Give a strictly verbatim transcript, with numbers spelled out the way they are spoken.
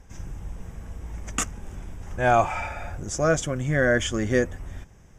Now, this last one here actually hit